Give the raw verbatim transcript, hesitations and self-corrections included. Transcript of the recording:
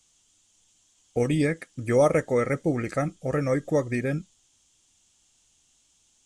Horiek Joarreko errepublikan horren ohikoak diren